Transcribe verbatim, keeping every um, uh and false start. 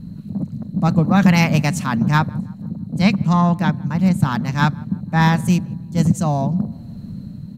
ปรากฏว่าคะแนนเอกฉันท์ครับแจ็คพอลกับไมค์ไทสันนะครับแปดสิบ เจ็ดสิบสอง